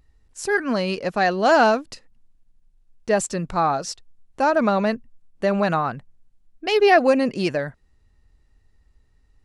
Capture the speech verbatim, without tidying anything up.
Certainly, if I loved... Destin paused, thought a moment, then went on. Maybe I wouldn't either.